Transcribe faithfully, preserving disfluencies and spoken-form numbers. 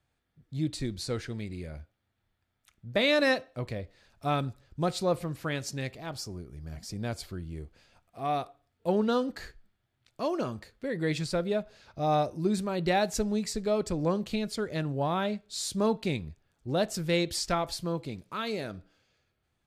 YouTube social media. Ban it. Okay. Um, much love from France, Nick. Absolutely, Maxine. That's for you. Uh, Onunk. Onunk. Very gracious of you. Uh, lose my dad some weeks ago to lung cancer. And why? Smoking. Let's vape. Stop smoking. I am